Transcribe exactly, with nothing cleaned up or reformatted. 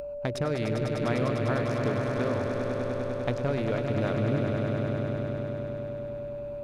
I tell you, my own heart stood still. I tell you, I did not move.